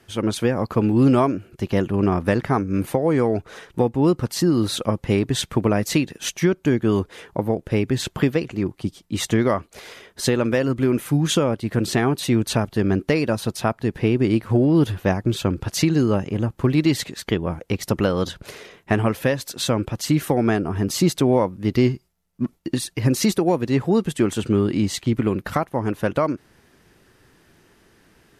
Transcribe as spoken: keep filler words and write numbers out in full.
som er svær at komme udenom. Det galt under valgkampen forrige år, hvor både partiets og Papes popularitet styrtdykkede, og hvor Papes privatliv gik i stykker. Selvom valget blev en fuser, og de konservative tabte mandater, så tabte Pape ikke hovedet, hverken som partileder eller politisk, skriver Ekstra Bladet. Han holdt fast som partiformand, og hans sidste ord ved det, hans sidste ord ved det hovedbestyrelsesmøde i Skibelund Krat, hvor han faldt om,